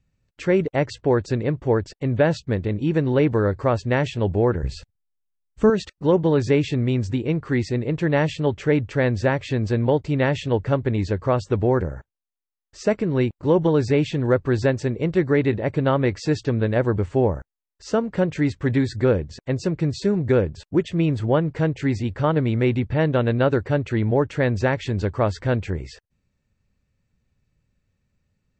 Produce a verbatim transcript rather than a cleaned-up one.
trade, exports and imports, investment and even labor across national borders. First, globalization means the increase in international trade transactions and multinational companies across the border. Secondly, globalization represents an integrated economic system than ever before. Some countries produce goods, and some consume goods, which means one country's economy may depend on another country more transactions across countries.